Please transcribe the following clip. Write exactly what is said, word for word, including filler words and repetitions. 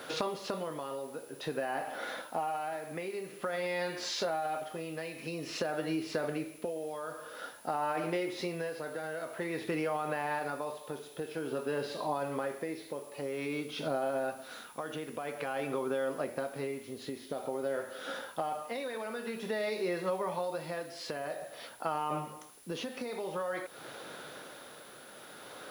Some similar model to that. Uh, made in France uh, between nineteen seventy and seventy-four. Uh, you may have seen this. I've done a previous video on that, and I've also posted pictures of this on my Facebook page, uh, R J the Bike Guy. You can go over there, like that page, and see stuff over there. Uh, anyway, what I'm going to do today is overhaul the headset. Um, the shift cables are already...